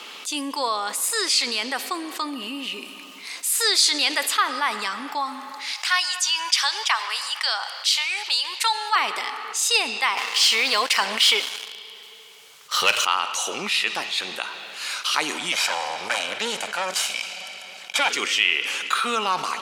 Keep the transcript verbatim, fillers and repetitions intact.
经过四十年的风风雨雨，四十年的灿烂阳光，它已经成长为一个驰名中外的现代石油城市。和它同时诞生的，还有一首美丽的歌曲，这就是科拉玛